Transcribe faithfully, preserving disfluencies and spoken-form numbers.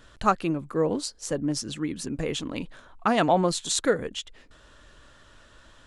"Talking of girls," said Missus Reeves impatiently, "I am almost discouraged.